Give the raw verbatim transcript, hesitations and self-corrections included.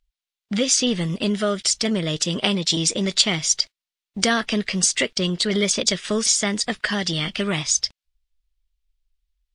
This even involved stimulating energies in the chest, dark and constricting, to elicit a false sense of cardiac arrest.